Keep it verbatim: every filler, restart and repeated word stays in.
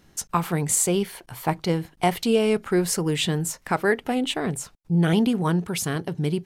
offering safe, effective, F D A-approved solutions covered by insurance. ninety-one percent of MIDI